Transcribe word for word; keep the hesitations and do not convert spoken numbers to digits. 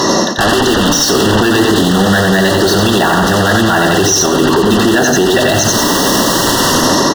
Avete visto in quel vetrino un animaletto somigliante a un animale preistorico di cui la specie è